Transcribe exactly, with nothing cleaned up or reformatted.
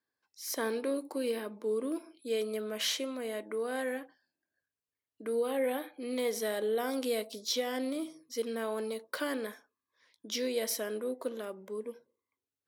Sanduku ya buluu yenye mashimo ya duara, duara nne za rangi ya kijani zinaonekana juu ya sanduku la buluu.